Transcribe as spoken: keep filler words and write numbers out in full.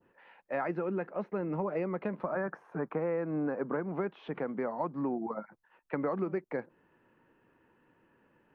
آه، عايز اقول لك اصلا ان هو ايام ما كان في اياكس كان ابراهيموفيتش كان بيقعد له كان بيقعد له دكه.